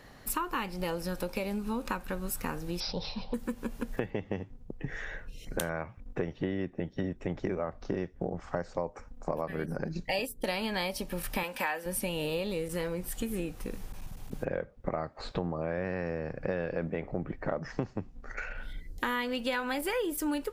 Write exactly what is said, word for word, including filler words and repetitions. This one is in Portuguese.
Saudade delas, já tô querendo voltar pra buscar os bichinhos. É, tem que, tem que, tem que ir lá, porque, pô, faz falta, falar a verdade. É estranho, né? Tipo, ficar em casa sem eles é muito esquisito. É, pra acostumar é, é, é bem complicado. Ai, Miguel, mas é isso, muito